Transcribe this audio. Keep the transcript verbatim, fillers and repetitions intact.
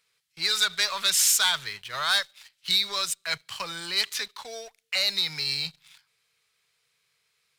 He is a bit of a savage, all right? He was a political enemy